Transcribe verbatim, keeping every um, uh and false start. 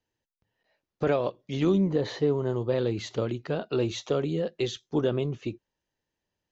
Però, lluny de ser una novel·la històrica, la història és purament fictícia.